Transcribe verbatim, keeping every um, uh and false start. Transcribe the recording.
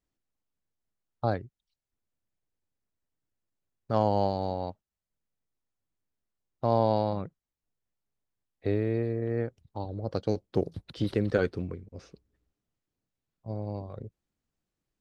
はい。ああ、ああ、へえ、あ、またちょっと聞いてみたいと思います。はい。